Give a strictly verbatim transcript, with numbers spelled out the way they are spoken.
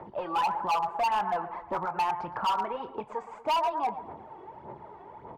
a lifelong fan of the romantic comedy. It's a stunning and